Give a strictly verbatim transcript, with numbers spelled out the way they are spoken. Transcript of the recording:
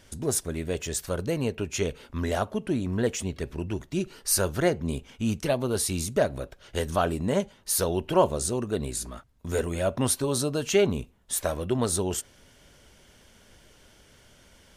сблъсквали вече с твърдението, че млякото и млечните продукти са вредни и трябва да се избягват, едва ли не са отрова за организма. Вероятно сте озадачени. Става дума за